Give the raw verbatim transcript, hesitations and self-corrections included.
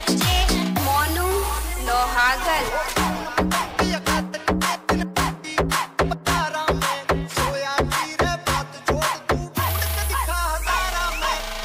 Monu Lohagal.